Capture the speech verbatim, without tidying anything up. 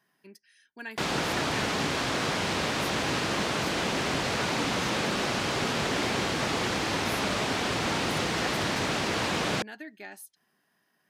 When I another guest